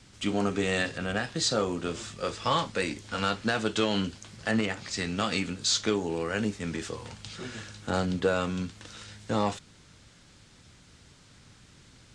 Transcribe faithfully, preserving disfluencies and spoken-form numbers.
do you want to be in an episode of, of Heartbeat? And I'd never done any acting, not even at school or anything before. Mm-hmm. And, um, you know,